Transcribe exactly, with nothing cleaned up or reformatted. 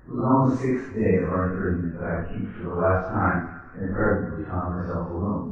It was on the sixth day of our imprisonment that I, for the last time, inadvertently found myself alone.